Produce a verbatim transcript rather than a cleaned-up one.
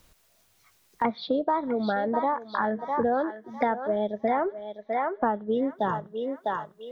Així va romandre al front de Pèrgam per vint anys.